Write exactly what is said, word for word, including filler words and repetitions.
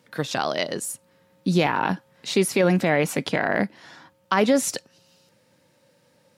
Chrishell is. Yeah. She's feeling very secure. I just,